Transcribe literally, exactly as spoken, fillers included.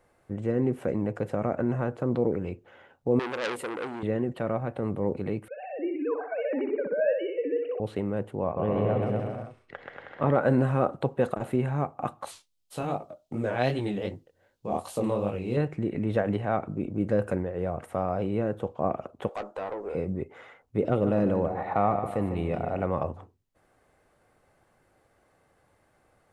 الجانب فإنك ترى أنها تنظر إليك، ومن رأيت من أي جانب تراها تنظر إليك. فهذه اللوحة يعني كذلك الرسومات وغيرها أرى أنها طبق فيها أقصى معالم العلم وأقصى النظريات ل- لجعلها ب- بذاك المعيار، فهي تق- تقدر ب- ب- بأغلى لوحة فنية على ما أظن.